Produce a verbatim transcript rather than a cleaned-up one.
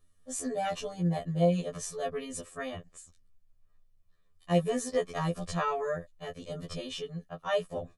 Listen naturally met many of the celebrities of France. I visited the Eiffel Tower at the invitation of Eiffel.